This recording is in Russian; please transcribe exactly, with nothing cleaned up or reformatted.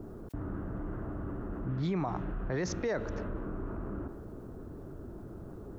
Дима, респект.